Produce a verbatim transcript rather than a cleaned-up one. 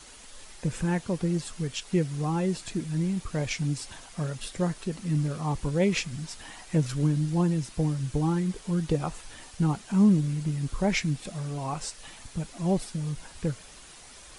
The faculties which give rise to any impressions are obstructed in their operations, as when one is born blind or deaf, not only the impressions are lost, but also their